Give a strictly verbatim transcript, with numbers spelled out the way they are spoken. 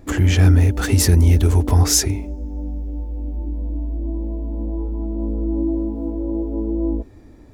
plus jamais prisonnier de vos pensées.